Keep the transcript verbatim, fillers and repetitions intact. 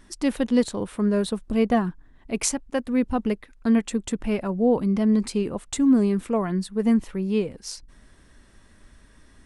differed little from those of Breda, except that the Republic undertook to pay a war indemnity of two million florins within three years.